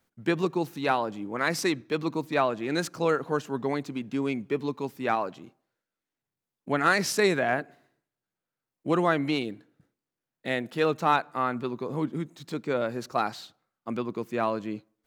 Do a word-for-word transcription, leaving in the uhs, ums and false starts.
biblical theology. When I say biblical theology, in this course we're going to be doing biblical theology. When I say that, what do I mean? And Caleb taught on biblical, who, who took uh, his class on biblical theology